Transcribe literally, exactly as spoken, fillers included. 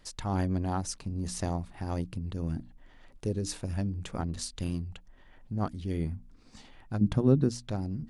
time in asking yourself how he can do it. That is for him to understand, not you. Until it is done,